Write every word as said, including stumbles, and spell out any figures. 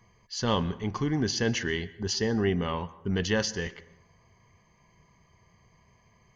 Some, including the Century, the San Remo, the Majestic,